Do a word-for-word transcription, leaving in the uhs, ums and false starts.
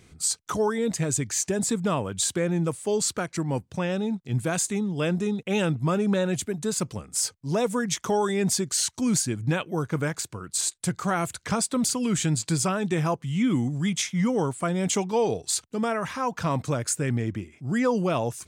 Corient has extensive knowledge spanning the full spectrum of planning, investing, lending, and money management disciplines. Leverage Corient's exclusive network of experts to craft custom solutions designed to help you reach your financial goals, no matter how complex they may be. Real wealth